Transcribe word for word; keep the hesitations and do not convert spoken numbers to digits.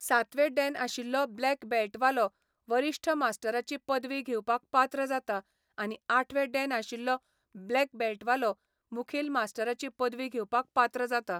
सातवे डॅन आशिल्लो ब्लॅक बॅल्टवालो वरिश्ठ मास्टराची पदवी घेवपाक पात्र जाता आनी आठवे डॅन आशिल्लो ब्लॅक बॅल्टवालो मुखेल मास्टराची पदवी घेवपाक पात्र जाता.